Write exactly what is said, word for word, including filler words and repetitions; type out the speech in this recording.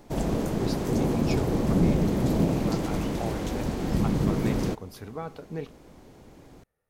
Questo edificio appartiene alla scuola attualmente conservata nel